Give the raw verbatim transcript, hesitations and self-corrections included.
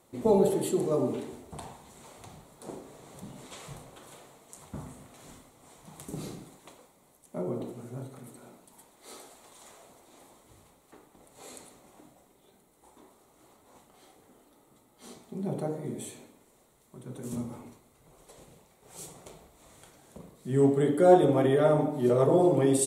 полностью всю главу. А вот уже открыто. Да, так и есть. Вот эта глава. И упрекали Марьям и Аарон Моисея.